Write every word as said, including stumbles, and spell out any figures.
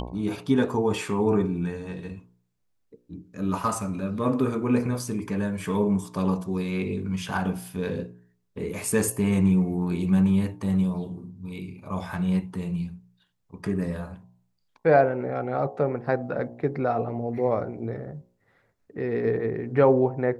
يحكي لك هو الشعور اللي, اللي حصل برضه، هيقول لك نفس الكلام، شعور مختلط ومش عارف آه، إحساس تاني وإيمانيات تانية وروحانيات تانية وكده يعني. فعلا يعني أكتر من حد أكد لي على موضوع إن إيه، جو هناك